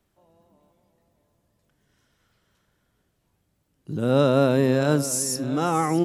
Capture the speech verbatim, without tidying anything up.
لا يسمعون